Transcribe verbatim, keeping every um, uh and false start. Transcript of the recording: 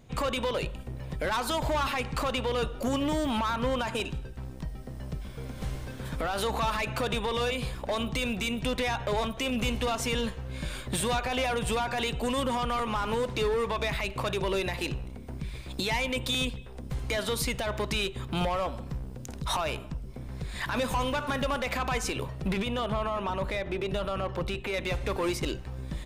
সাক্ষ্য দিবলৈ ৰাজহুৱা সাক্ষ্য দিবলৈ কোনো মানুহ নাহিল ৰাজহুৱা সাক্ষ্য দিবলৈ অন্তিম দিনটোতে অন্তিম দিনটো আছিল জুৱাকালি আৰু জুৱাকালি কোনো ধৰণৰ মানুহ তেওঁৰ বাবে সাক্ষ্য দিবলৈ নাহিল ইয়াই নেকি তেজস্বিতাৰ প্ৰতি মৰম হয় আমি সংবাদ মাধ্যমত দেখা পাইছিলো বিভিন্ন ধৰণৰ মানুহে বিভিন্ন ধৰণৰ প্ৰতিক্ৰিয়া ব্যক্ত কৰিছিল